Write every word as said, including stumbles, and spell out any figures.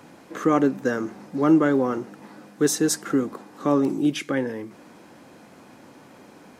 prodded them, one by one, with his crook, calling each by name.